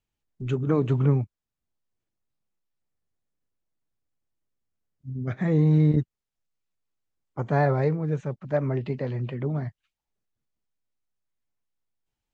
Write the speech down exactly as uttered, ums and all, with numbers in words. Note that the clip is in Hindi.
जुगनू जुगनू। भाई पता है भाई, मुझे सब पता है, मल्टी टैलेंटेड हूँ मैं।